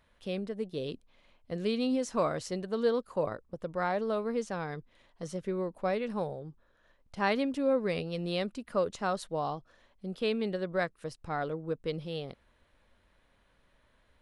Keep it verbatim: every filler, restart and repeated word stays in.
came to the gate, and leading his horse into the little court with the bridle over his arm as if he were quite at home, tied him to a ring in the empty coach-house wall, and came into the breakfast parlour, whip in hand.